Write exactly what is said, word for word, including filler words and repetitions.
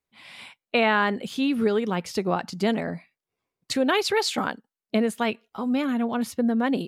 And he really likes to go out to dinner to a nice restaurant. And it's like, oh man, I don't want to spend the money.